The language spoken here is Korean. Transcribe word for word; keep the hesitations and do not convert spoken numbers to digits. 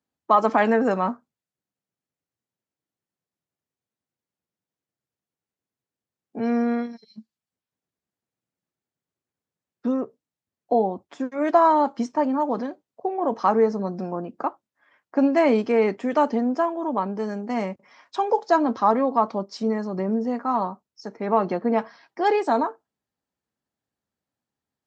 맞아. 발냄새 나. 음. 그 어 둘 다 비슷하긴 하거든 콩으로 발효해서 만든 거니까. 근데 이게 둘 다 된장으로 만드는데 청국장은 발효가 더 진해서 냄새가 진짜 대박이야. 그냥 끓이잖아?